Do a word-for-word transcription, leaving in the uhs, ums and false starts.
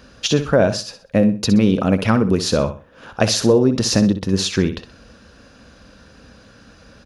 Depressed, and to me, unaccountably so, I slowly descended to the street.